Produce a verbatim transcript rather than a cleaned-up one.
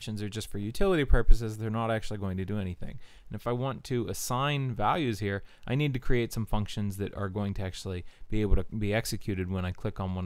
are just for utility purposes. They're not actually going to do anything. And if I want to assign values here, I need to create some functions that are going to actually be able to be executed when I click on one